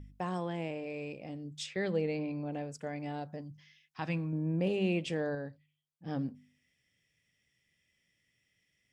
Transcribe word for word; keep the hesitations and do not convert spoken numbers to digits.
ballet and cheerleading when I was growing up, and having major um,